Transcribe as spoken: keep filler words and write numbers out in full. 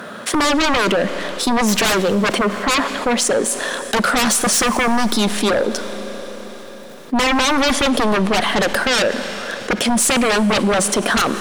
An hour later, he was driving with his fast horses across the Sokolniki field. No longer thinking of what had occurred, but considering what was to come.